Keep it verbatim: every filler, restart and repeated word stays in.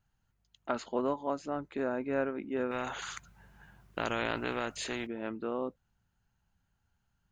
از خدا خواستم که اگر یه وقت در آینده بچه‌ای بهم داد